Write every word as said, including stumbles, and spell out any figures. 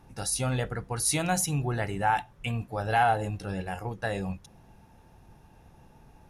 La puntuación le proporciona singularidad encuadrada dentro de la ruta de Don Quijote.